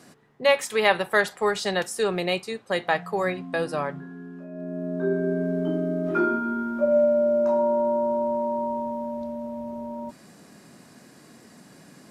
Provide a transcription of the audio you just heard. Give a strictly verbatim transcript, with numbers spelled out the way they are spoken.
Next, we have the first portion of Sua Minetu, played by Corey Bozard.